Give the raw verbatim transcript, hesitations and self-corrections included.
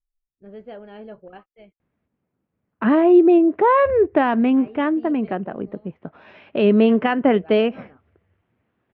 No sé si alguna vez lo jugaste. Ay, me encanta, me Ahí encanta, sí me encanta. Uy, tenés. toqué esto. Eh, me encanta el Está muy tej. bueno.